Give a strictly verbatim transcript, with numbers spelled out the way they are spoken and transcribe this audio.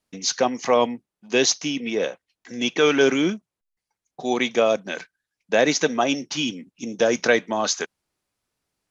come from this team here. Nico Leroux, Corey Gardner. That is the main team in Day Trade Master.